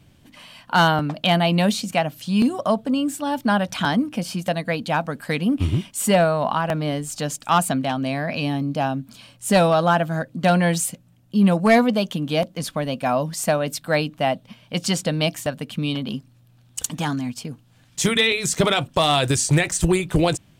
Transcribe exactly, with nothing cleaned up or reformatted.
Um, and I know she's got a few openings left, not a ton, because she's done a great job recruiting. Mm-hmm. So Autumn is just awesome down there. And um, so a lot of her donors, you know, wherever they can get is where they go. So it's great that it's just a mix of the community down there, too. Two days coming up uh, this next week. Once